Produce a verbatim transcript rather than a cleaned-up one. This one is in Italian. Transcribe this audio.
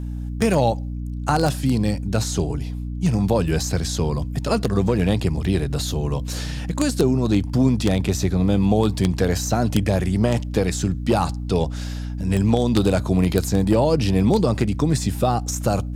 Però alla fine da soli. Io non voglio essere solo e tra l'altro non voglio neanche morire da solo, e questo è uno dei punti anche secondo me molto interessanti da rimettere sul piatto nel mondo della comunicazione di oggi, nel mondo anche di come si fa startup